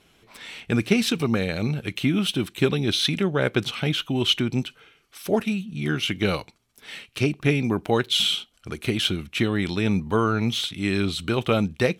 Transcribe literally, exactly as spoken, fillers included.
In the case of a man accused of killing a Cedar Rapids high school student forty years ago, Kate Payne reports the case of Jerry Lynn Burns is built on decades